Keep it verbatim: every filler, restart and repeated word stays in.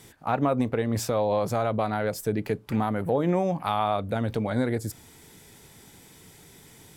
Armádny priemysel zarába najviac vtedy, keď tu máme vojnu a dajme tomu energetický